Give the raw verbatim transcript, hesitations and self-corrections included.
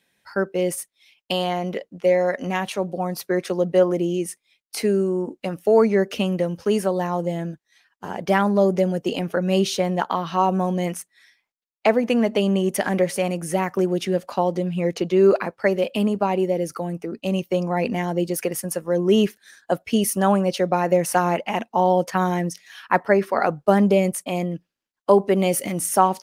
purpose and their natural born spiritual abilities to and for your kingdom. Please allow them, uh, download them with the information, the aha moments, everything that they need to understand exactly what you have called them here to do. I pray that anybody that is going through anything right now, they just get a sense of relief, of peace, knowing that you're by their side at all times. I pray for abundance and openness and soft